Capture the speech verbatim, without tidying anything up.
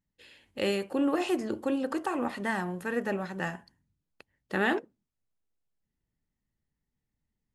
آه، كل واحد كل قطعة لوحدها، منفردة لوحدها. تمام.